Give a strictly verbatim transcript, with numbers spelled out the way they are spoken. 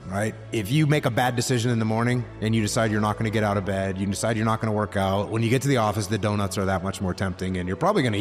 right? If you make a bad decision in the morning and you decide you're not going to get out of bed, you decide you're not going to work out, when you get to the office, the donuts are that much more tempting and you're probably going to